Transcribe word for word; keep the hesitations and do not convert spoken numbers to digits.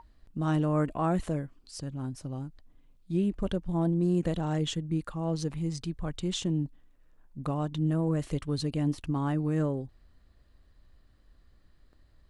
My lord Arthur, said Launcelot, ye put upon me that I should be cause of his departition. God knoweth it was against my will.